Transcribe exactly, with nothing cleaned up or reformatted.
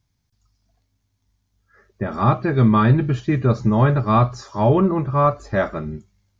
Der Rat der Gemeinde besteht aus neun Ratsfrauen und Ratsherren.